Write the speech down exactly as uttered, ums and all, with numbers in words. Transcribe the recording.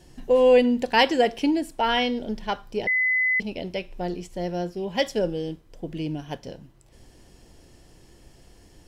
Und reite seit Kindesbeinen und habe die Technik entdeckt, weil ich selber so Halswirbelprobleme hatte.